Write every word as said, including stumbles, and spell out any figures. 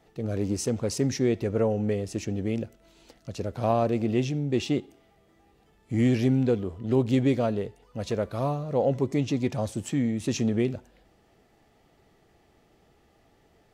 땡아리기 셈카 셈슈에 데브라옴메 세슈니베일라 아치라 가르기 레짐베시 유림달로 로기베갈레 아치라 가로 엄포켄치기 단수추 세슈니베일라